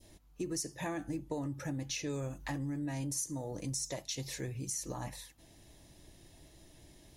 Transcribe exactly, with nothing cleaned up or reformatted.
He was apparently born premature and remained small in stature through his life.